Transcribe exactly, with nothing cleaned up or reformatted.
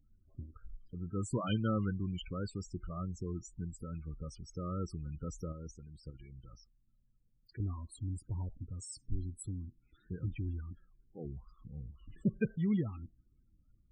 Also das ist so einer, wenn du nicht weißt, was du tragen sollst, nimmst du einfach das, was da ist, und wenn das da ist, dann nimmst du halt eben das. Genau, zumindest behaupten das böse Zungen. Ja. Und Julian. Oh, oh. Julian.